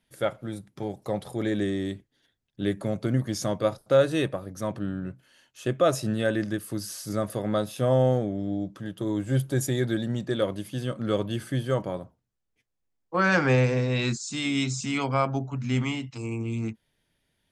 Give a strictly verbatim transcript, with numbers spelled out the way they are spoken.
faire plus pour contrôler les, les contenus qui sont partagés. Par exemple, je sais pas, signaler des fausses informations ou plutôt juste essayer de limiter leur diffusion, leur diffusion, pardon. Ouais, mais si, s'il y aura beaucoup de limites et